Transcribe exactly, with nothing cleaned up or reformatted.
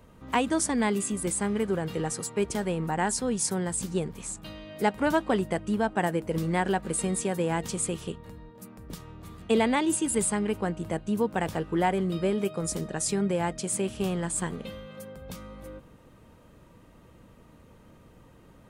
Hay dos análisis de sangre durante la sospecha de embarazo y son las siguientes. La prueba cualitativa para determinar la presencia de H C G. El análisis de sangre cuantitativo para calcular el nivel de concentración de H C G en la sangre.